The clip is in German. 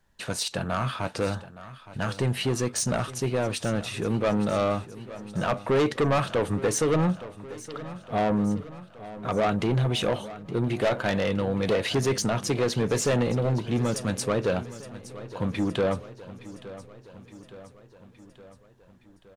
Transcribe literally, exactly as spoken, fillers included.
was ich danach hatte. Nach dem vier sechsundachtziger habe ich dann natürlich irgendwann äh, ein Upgrade gemacht auf einen besseren. Ähm, aber an den habe ich auch irgendwie gar keine Erinnerung mehr. Der vier sechsundachtziger ist mir besser in Erinnerung geblieben als mein zweiter Computer.